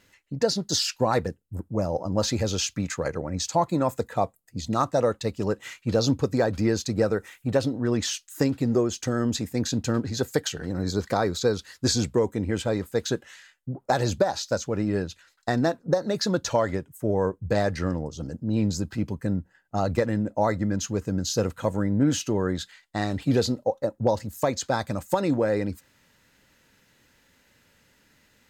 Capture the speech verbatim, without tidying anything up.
He doesn't describe it well unless he has a speechwriter. When he's talking off the cuff, he's not that articulate. He doesn't put the ideas together. He doesn't really think in those terms. He thinks in terms, he's a fixer. You know, he's a guy who says, this is broken, here's how you fix it. At his best, that's what he is. And that, that makes him a target for bad journalism. It means that people can uh, get in arguments with him instead of covering news stories. And he doesn't, while he fights back in a funny way, and he